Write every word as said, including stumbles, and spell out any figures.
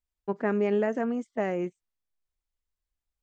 ¿Cómo cambian las amistades